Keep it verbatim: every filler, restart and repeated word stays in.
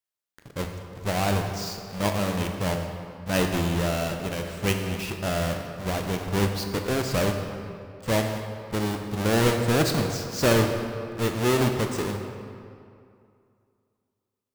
of violence, not only from maybe uh, you know fringe uh, right-wing groups, but also from the, the law enforcement. So it really puts it in